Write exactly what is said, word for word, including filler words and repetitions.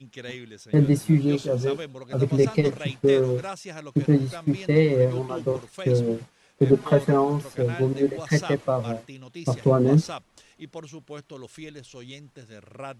Increíble, señor. Des sujets avec, avec lesquels tu peux, tu peux discuter. On a donc que, que de préférence, vaut mieux les traiter par, par toi-même.